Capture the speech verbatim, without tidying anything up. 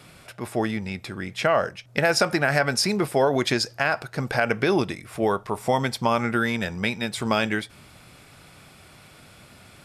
before you need to recharge. It has something I haven't seen before, which is app compatibility for performance monitoring and maintenance reminders.